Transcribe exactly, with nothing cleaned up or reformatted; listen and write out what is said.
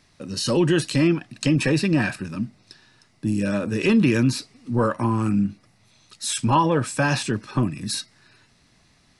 The soldiers came came chasing after them. The, uh, the Indians were on smaller, faster ponies,